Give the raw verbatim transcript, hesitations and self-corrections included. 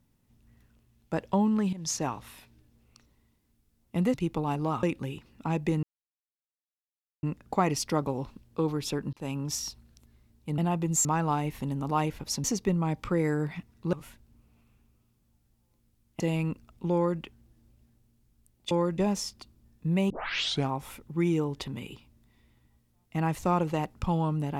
but only himself. And the people I love. Lately, I've been in quite a struggle over certain things, and I've been in my life and in the life of some. This has been my prayer, love, saying, Lord, Lord, just make yourself real to me. And I've thought of that poem that I